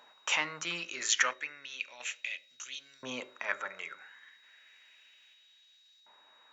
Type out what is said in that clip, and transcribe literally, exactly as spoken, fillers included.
Candy is dropping me off at Greenmead Avenue.